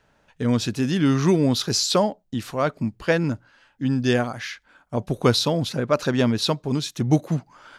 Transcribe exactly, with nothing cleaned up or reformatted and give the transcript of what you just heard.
Et on s'était dit, le jour où on serait cent, il faudra qu'on prenne une D R H. Alors pourquoi cent ? On ne savait pas très bien, mais cent pour nous, c'était beaucoup.